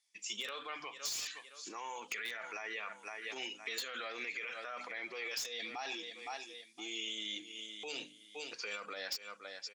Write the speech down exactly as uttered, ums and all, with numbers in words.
Si quiero, por ejemplo, no, quiero ir a la playa, playa, pum, pienso en el lugar donde quiero estar, por ejemplo, yo que sé, en Bali, en Bali, y pum, pum, estoy en la playa, estoy en la playa.